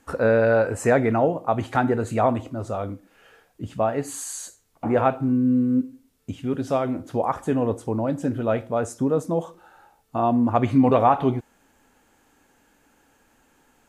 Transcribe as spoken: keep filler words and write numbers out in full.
Äh, sehr genau, aber ich kann dir das Jahr nicht mehr sagen. Ich weiß, wir hatten, ich würde sagen zwanzig achtzehn oder zwanzig neunzehn, vielleicht weißt du das noch, ähm, habe ich einen Moderator